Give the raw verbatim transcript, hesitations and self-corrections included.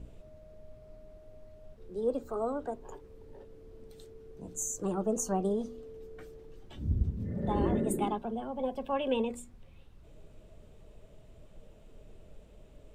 Beautiful, but it's, my oven's ready. I just got out from the oven after forty minutes.